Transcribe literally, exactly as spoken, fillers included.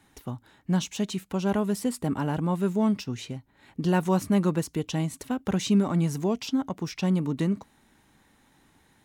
Nasz przeciwpożarowy system alarmowy włączył się. Dla własnego bezpieczeństwa prosimy o niezwłoczne opuszczenie budynku.